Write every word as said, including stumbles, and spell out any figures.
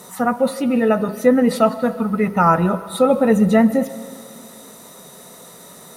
Sarà possibile l'adozione di software proprietario solo per esigenze